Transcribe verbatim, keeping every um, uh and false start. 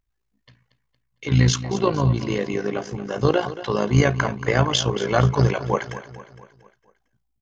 El escudo nobiliario de la fundadora todavía campeaba sobre el arco de la puerta.